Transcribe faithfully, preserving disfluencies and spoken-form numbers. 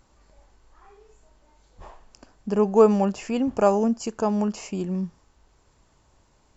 другой мультфильм про лунтика мультфильм